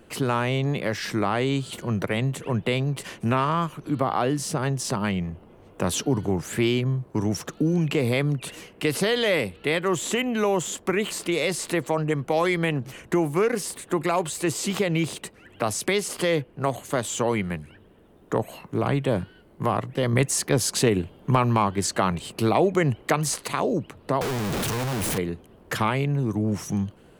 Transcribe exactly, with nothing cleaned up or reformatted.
Klein er schleicht und rennt und denkt nach über all sein Sein. Das Urgulfem ruft ungehemmt: Geselle, der du sinnlos brichst die Äste von den Bäumen, du wirst, du glaubst es sicher nicht, das Beste noch versäumen. Doch leider war der Metzgersgesell, man mag es gar nicht glauben, ganz taub da um Trommelfell. Kein Rufen,